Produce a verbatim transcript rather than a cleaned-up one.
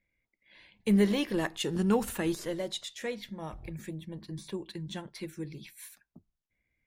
In the legal action, the North faced alleged trademark infringement and sought injunctive relief.